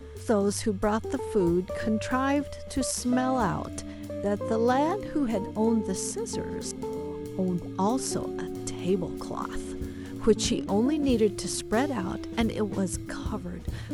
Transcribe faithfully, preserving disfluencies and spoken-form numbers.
Those who brought the food contrived to smell out that the lad who had owned the scissors owned also a tablecloth, which he only needed to spread out, and it was covered